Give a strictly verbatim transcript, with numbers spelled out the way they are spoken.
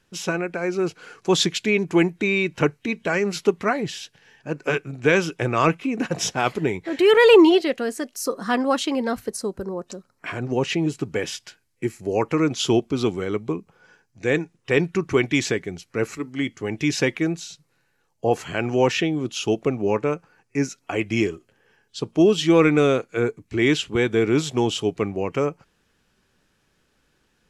sanitizers for sixteen, twenty, thirty times the price. Uh, uh, there's anarchy that's happening. Now, do you really need it, or is it so hand washing enough with soap and water? Hand washing is the best. If water and soap is available, then ten to twenty seconds, preferably twenty seconds of hand washing with soap and water is ideal. Suppose you're in a, a place where there is no soap and water.